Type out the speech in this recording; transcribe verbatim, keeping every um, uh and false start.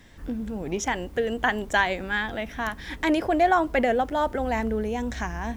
โอ้โหดิฉันตื้นตันใจมากเลยค่ะอันนี้คุณได้ลองไปเดินรอบๆโรงแรมดูหรือยังคะ